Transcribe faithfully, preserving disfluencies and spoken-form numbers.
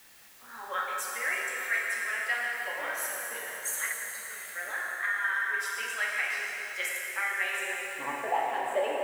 Oh, well, it's very different to what I've done before. So it's a psychological thriller, uh, which these locations just are amazing for that kind of setting.